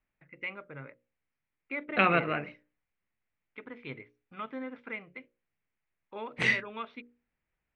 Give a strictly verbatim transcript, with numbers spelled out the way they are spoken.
las que tengo, pero a ver. ¿Qué A ver, prefieres? dale. ¿Qué prefieres? ¿No tener frente o tener un hocico?